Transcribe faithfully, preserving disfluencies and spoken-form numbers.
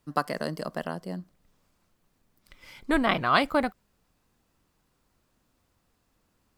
paketointioperaation? No näinä aikoina